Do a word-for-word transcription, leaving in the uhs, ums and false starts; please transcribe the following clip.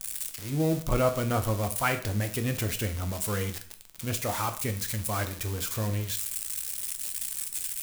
He won't put up enough of a fight to make it interesting, I'm afraid, Mister Hopkins confided to his cronies.